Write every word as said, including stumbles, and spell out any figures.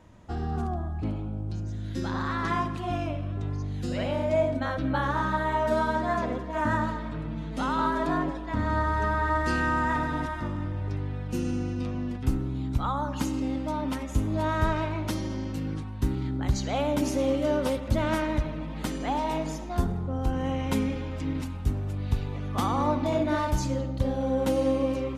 My cares within my mind, one at a time, one at a time. Positive on my slide, much means that you return. There's no point if only not you do.